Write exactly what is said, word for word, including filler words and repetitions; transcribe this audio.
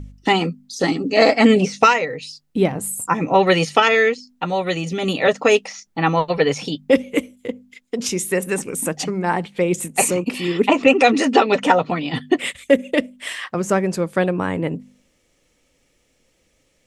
Same, same. And these fires. Yes. I'm over these fires. I'm over these mini earthquakes. And I'm over this heat. And she says this with such a mad face. It's so cute. I think I'm just done with California. I was talking to a friend of mine, and